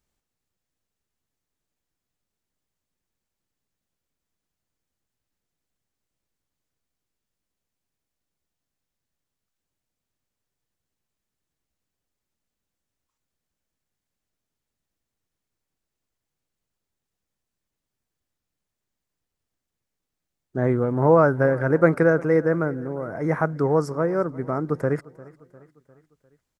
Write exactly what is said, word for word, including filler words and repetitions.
ايوه، ما هو ده غالبا كده هتلاقي دايما ان هو اي حد وهو صغير بيبقى عنده تاريخ